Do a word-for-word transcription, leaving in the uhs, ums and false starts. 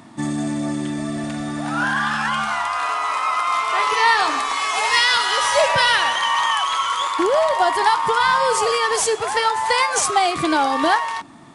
Dankjewel. Dankjewel, dat is super. Oeh, wat een applaus. Jullie hebben superveel fans meegenomen.